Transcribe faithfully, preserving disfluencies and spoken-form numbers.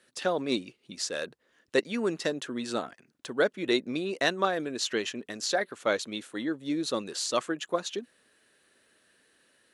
"Tell me," he said, "that you intend to resign, to repudiate me and my administration and sacrifice me for your views on this suffrage question?"